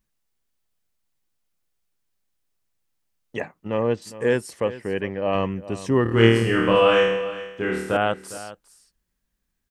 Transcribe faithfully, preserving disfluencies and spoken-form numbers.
Yeah, no, it's it's frustrating. Um, the sewer grates nearby. There's that.